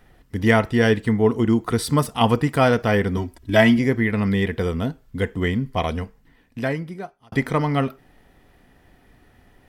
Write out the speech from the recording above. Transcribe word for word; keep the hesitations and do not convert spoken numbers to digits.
വിദ്യാർത്ഥിയായിരിക്കുമ്പോൾ ഒരു ക്രിസ്മസ് അവധിക്കാലത്തായിരുന്നു ലൈംഗിക പീഡനം നേരിട്ടതെന്ന് ഗട്ട്വെയിൻ പറഞ്ഞു. ലൈംഗിക അതിക്രമങ്ങൾ